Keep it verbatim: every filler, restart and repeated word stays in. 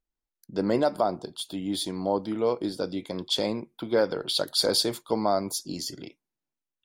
The main advantage to using Modulo is that you can chain together successive commands easily.